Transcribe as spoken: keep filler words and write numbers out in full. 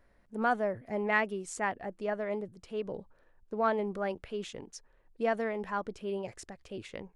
The mother and Maggie sat at the other end of the table, the one in blank patience, the other in palpitating expectation.